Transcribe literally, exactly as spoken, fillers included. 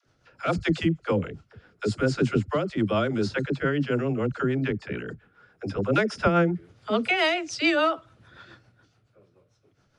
Have to keep going. This message was brought to you by Miz Secretary General, North Korean Dictator. Until the next time. Okay, see you.